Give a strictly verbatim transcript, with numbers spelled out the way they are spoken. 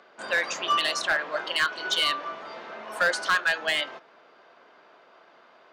Third treatment, I started working out in the gym. First time I went,